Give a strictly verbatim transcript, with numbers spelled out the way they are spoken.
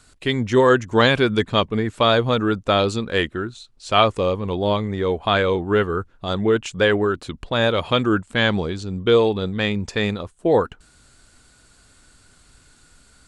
King George granted the company five hundred thousand acres south of and along the Ohio River, on which they were to plant a hundred families and build and maintain a fort.